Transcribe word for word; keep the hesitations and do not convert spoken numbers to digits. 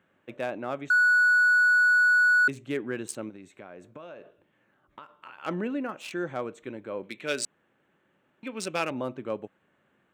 like that, and obviously is get rid of some of these guys. But I, I'm really not sure how it's going to go because I think it was about a month ago before